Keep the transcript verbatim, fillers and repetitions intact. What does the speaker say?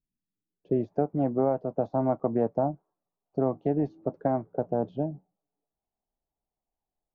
"Czy istotnie była to ta sama kobieta, którą kiedyś spotkałem w katedrze?"